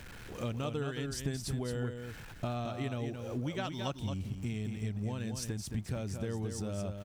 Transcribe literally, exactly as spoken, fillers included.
Another, Another instance, instance where, uh, you know, you know we got, we got lucky, lucky in, in, in one instance because there was a,